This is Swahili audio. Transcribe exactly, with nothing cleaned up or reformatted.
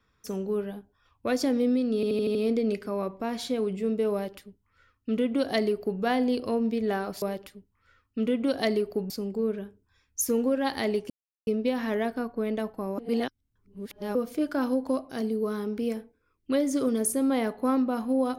sungura. Wacha mimi niende nikawapashe ujumbe watu. Mdudu alikubali ombi la watu. Mdudu alikubali sungura. Sungura alikimbia haraka kwenda kwa watu. Bila kufika huko aliwaambia, mwezi unasema ya kwamba huwa